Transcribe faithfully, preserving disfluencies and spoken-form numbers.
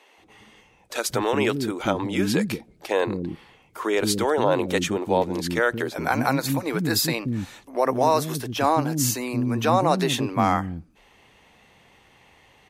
testimonial to how music can create a storyline and get you involved in these characters. And, and, and it's funny with this scene, what it was was that John had seen, when John auditioned Mar,